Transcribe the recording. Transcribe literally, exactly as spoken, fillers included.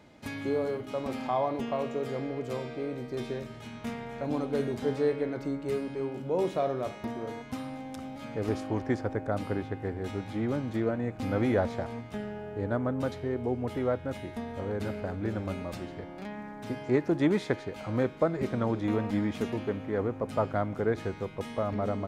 કેવો તમે ખાવાનું ખાઓ છો, જમવું છો, કેવી રીતે છે, તમને કંઈ દુખે છે કે નથી, કેવું તેવું બહુ સારું લાગતું હતું કે હવે સ્ફૂર્તિ સાથે કામ કરી શકે છે. તો જીવન જીવવાની એક નવી આશા એના મનમાં છે, એ બહુ મોટી વાત નથી. હવે એના ફેમિલીના મનમાં બી છે કે એ તો જીવી શકશે, અમે પણ એક નવું જીવન જીવી શકું, કેમ કે હવે પપ્પા કામ કરે છે તો પપ્પા અમારા